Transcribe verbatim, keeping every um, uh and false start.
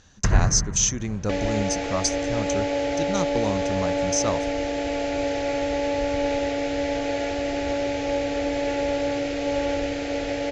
The task of shooting doubloons across the counter did not belong to Mike himself.